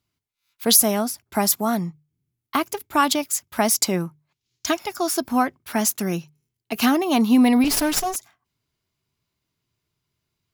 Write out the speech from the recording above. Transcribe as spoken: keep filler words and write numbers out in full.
For sales, press one. Active projects, press two. Technical support, press three. Accounting and human resources,